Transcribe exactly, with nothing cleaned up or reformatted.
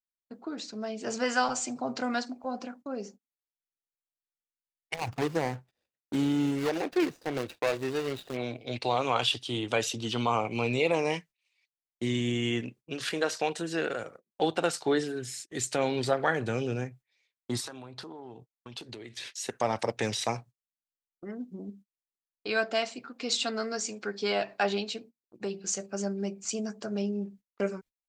Eu curto, mas às vezes ela se encontrou mesmo com outra coisa. É, pois é. E é muito isso também, tipo, às vezes a gente tem um um plano, acha que vai seguir de uma maneira, né, e no fim das contas, hã, outras coisas estão nos aguardando, né. Isso é muito muito doido, se você parar pra pensar. Uhum. Eu até fico questionando, assim, porque a gente bem, você fazendo medicina também